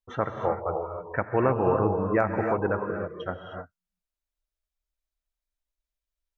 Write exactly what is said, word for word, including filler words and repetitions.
Sarcofago, capolavoro di Jacopo della Quercia.